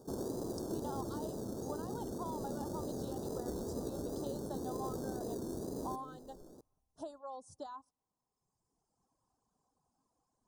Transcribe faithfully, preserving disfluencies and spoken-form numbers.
You know, I when I went home, I went home in January to be with the kids. I no longer am on payroll staff